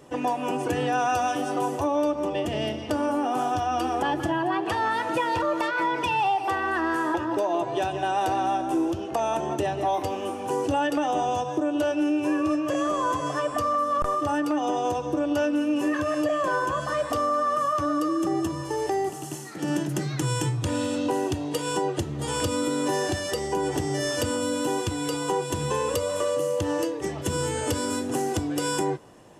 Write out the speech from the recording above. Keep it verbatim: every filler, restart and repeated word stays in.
មុំស្រីអើយសូមអូនមេត្តាបើស្រឡាញ់អូនចូលដល់មេបាគប់យ៉ាងណាជូនបានទាំងអស់ឆ្លើយមកព្រលឹងឆ្លើយមកព្រលឹង